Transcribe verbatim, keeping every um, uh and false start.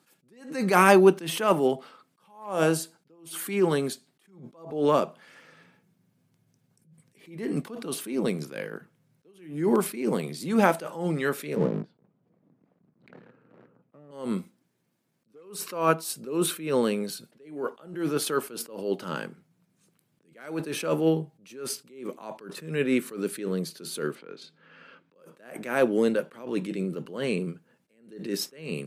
Did the guy with the shovel cause those feelings to bubble up? He didn't put those feelings there. Those are your feelings. You have to own your feelings. Um, those thoughts, those feelings, they were under the surface the whole time. The guy with the shovel just gave opportunity for the feelings to surface. But that guy will end up probably getting the blame and the disdain